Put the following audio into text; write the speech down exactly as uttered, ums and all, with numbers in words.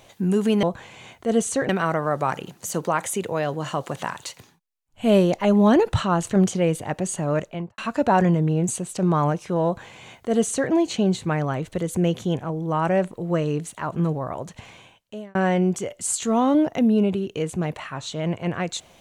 moving the that is certain out of our body. So black seed oil will help with that. Hey, I want to pause from today's episode and talk about an immune system molecule that has certainly changed my life, but is making a lot of waves out in the world. And strong immunity is my passion. And I